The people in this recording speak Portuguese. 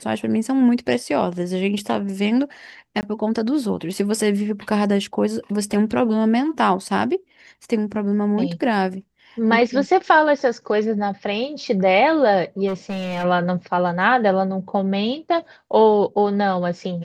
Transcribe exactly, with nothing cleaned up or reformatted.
Pessoas pra mim são muito preciosas. A gente tá vivendo é por conta dos outros. Se você vive por causa das coisas, você tem um problema mental, sabe? Você tem um problema muito Sim. grave. Mas Então, você fala essas coisas na frente dela e assim, ela não fala nada, ela não comenta ou, ou não, assim,